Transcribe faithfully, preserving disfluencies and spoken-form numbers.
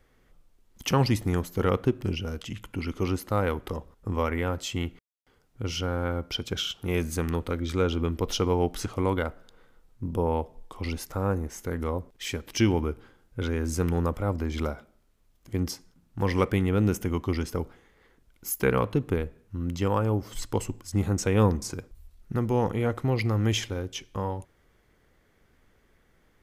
Wciąż istnieją stereotypy, że ci, którzy korzystają, to wariaci, że przecież nie jest ze mną tak źle, żebym potrzebował psychologa, bo korzystanie z tego świadczyłoby, że jest ze mną naprawdę źle. Więc może lepiej nie będę z tego korzystał. Stereotypy działają w sposób zniechęcający. No bo jak można myśleć o